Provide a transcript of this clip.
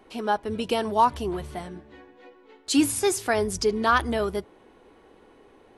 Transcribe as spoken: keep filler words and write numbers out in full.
came up and began walking with them. Jesus' friends did not know that